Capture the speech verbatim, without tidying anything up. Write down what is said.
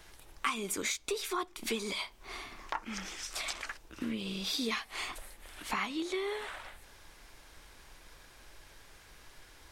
Also, Stichwort Wille. Hier, Weile.